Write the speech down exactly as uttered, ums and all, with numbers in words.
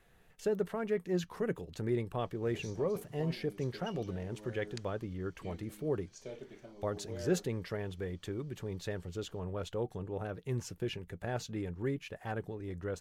said the project is critical to meeting population growth and shifting travel demands projected by the year twenty forty. BART's existing Transbay tube between San Francisco and West Oakland will have insufficient capacity and reach to adequately address